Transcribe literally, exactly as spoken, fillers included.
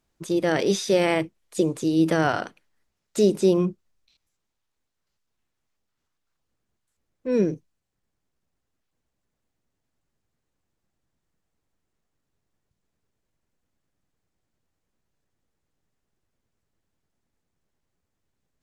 急的一些紧急的基金。嗯